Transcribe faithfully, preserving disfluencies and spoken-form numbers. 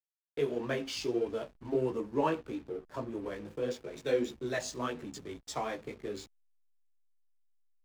it will make sure that more of the right people come your way in the first place. Those less likely to be tire kickers,